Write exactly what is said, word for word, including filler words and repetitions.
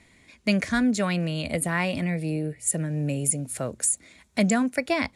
Then come join me as I interview some amazing folks. And don't forget,